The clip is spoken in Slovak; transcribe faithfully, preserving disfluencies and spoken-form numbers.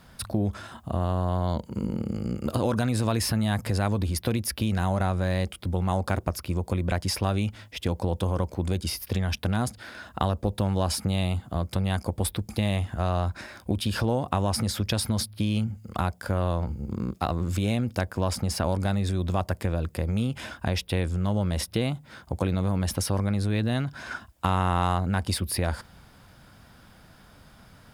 Organizovali sa nejaké závody historicky na Orave, tu bol Malokarpatský v okolí Bratislavy, ešte okolo toho roku dvetisíctrinásť štrnásť, ale potom vlastne to nejako postupne utichlo a vlastne v súčasnosti, ak viem, tak vlastne sa organizujú dva také veľké. My a ešte v Novom Meste, okolí Nového Mesta sa organizuje jeden a na Kysuciach.